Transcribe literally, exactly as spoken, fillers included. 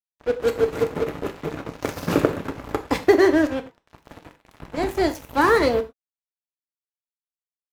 This is fun.